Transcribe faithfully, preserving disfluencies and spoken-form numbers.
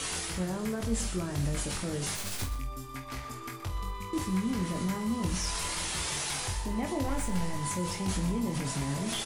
Well, love is blind, I suppose. Who knew that mine is? There never was a man so taken in in his marriage.